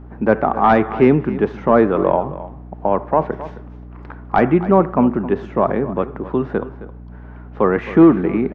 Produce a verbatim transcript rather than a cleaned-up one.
that I came to destroy the law or prophets. I did not come to destroy, but to fulfill. For assuredly